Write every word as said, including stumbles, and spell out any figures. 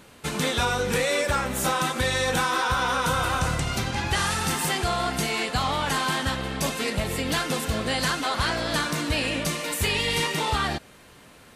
Bilal redan samera. Dansen går till Dalarna och till Hälsingland och Skåneland och Halland med. Se på all